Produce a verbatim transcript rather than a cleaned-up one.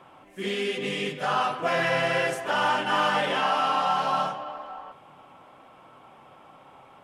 Finita questa naia.